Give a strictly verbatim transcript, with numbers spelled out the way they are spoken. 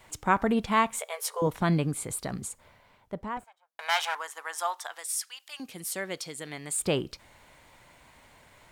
property tax, and school funding systems. The passage of the measure was the result of a sweeping conservatism in the state.